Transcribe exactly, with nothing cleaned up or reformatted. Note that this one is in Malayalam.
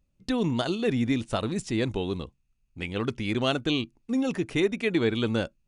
ഏറ്റവും നല്ല രീതിയിൽ സർവീസ് ചെയ്യാൻ പോകുന്നു. നിങ്ങളുടെ തീരുമാനത്തിൽ നിങ്ങൾക്ക് ഖേദിക്കേണ്ടി വരില്ലെന്ന്